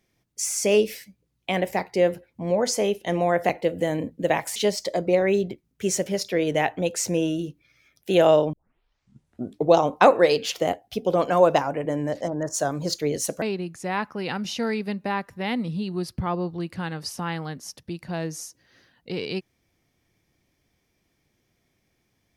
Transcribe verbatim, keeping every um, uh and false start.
safe and effective, more safe and more effective than the vaccine. Just a buried piece of history that makes me feel, well, outraged that people don't know about it, and, the, and this um, history is surprising. Right, exactly. I'm sure even back then he was probably kind of silenced because it, it